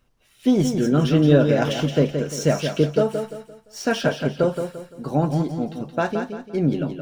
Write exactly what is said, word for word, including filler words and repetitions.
Fils de l'ingénieur et architecte Serge Kettoff, Sacha Kettoff grandit entre Paris et Milan.